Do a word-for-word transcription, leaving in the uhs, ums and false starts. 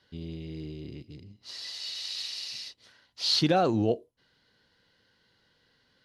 えー、し、白魚。